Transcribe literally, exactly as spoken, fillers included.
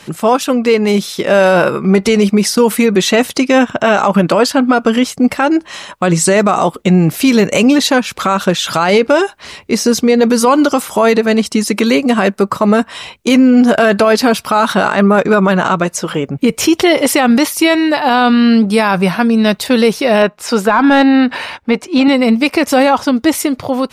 Forschung, den ich, äh, mit denen ich mich so viel beschäftige, äh, auch in Deutschland mal berichten kann, weil ich selber auch in viel in englischer Sprache schreibe, ist es mir eine besondere Freude, wenn ich diese Gelegenheit bekomme, in äh, deutscher Sprache einmal über meine Arbeit zu reden. Ihr Titel ist ja ein bisschen, ähm, ja, wir haben ihn natürlich äh, zusammen mit Ihnen entwickelt, soll ja auch so ein bisschen provozieren.